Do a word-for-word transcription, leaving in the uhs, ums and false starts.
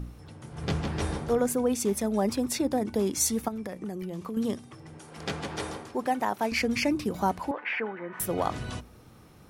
俄罗斯威胁将完全切断对西方的能源供应。乌干达发生山体滑坡，十五人死亡。